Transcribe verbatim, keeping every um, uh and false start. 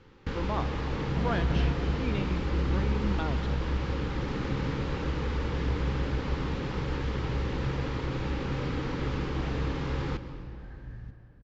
Vermont, French, meaning Green Mountain.